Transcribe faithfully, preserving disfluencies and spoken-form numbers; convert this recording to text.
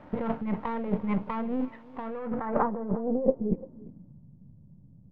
of Nepal is Nepali, followed by other various nations.